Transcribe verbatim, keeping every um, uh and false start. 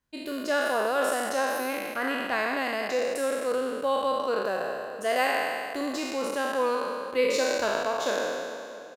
तुमी तुमच्या फॉलोअर्सांच्या फीड आनी टायमलायनाचेर चड करून पॉप अप करतात जाल्यार तुमचीं पोस्टां पळोवन प्रेक्षक थकपाक शकतात.